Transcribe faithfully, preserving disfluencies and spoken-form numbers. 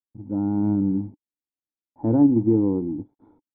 Ben herhangi bir olabilir.